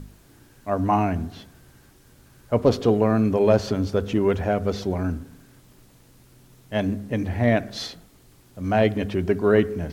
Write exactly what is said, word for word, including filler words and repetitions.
our minds. Help us to learn the lessons that you would have us learn and enhance the magnitude, the greatness